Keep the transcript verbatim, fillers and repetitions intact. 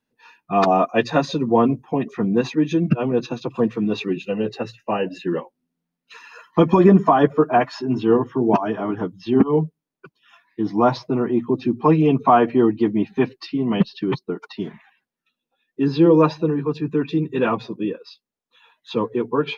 Uh, I tested one point from this region. I'm going to test a point from this region. I'm going to test five, zero. If I plug in five for x and zero for y, I would have zero is less than or equal to, plugging in five here would give me fifteen minus two is thirteen. Is zero less than or equal to thirteen? It absolutely is. So it works